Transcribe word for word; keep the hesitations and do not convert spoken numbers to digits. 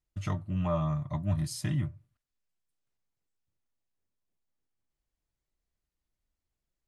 De alguma, algum receio?